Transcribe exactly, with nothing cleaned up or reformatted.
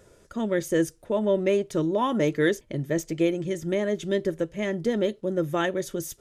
Comer says Cuomo made to lawmakers investigating his management of the pandemic when the virus was